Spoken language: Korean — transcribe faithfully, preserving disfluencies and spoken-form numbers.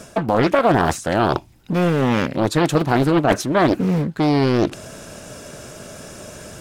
멀다가 나왔어요. 네. 어, 제가 저도 방송을 봤지만 음. 그